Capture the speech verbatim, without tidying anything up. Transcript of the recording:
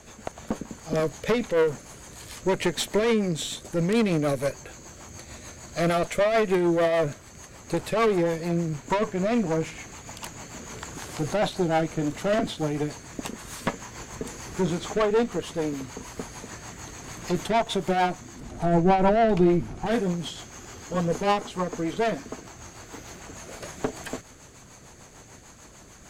a paper which explains the meaning of it. And I'll try to, uh, to tell you in broken English the best that I can translate it, because it's quite interesting. It talks about uh, what all the items on the box represent.